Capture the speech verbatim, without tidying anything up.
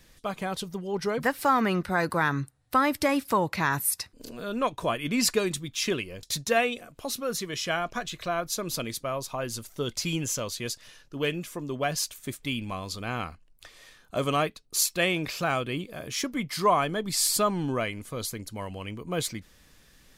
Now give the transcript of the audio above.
back out of the wardrobe. The farming programme. Five-day forecast. Uh, not quite. It is going to be chillier. Today, possibility of a shower, patchy clouds, some sunny spells, highs of thirteen Celsius. The wind from the west, fifteen miles an hour. Overnight, staying cloudy. Uh, should be dry, maybe some rain first thing tomorrow morning, but mostly